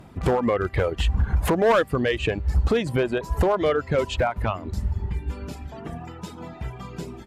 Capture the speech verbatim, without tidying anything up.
Thor Motor Coach. For more information, please visit thor motor coach dot com.